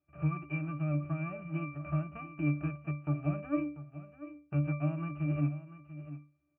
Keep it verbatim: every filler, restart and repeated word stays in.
Could Amazon Prime's need for content be a good fit for Wondery? Those are all mentioned in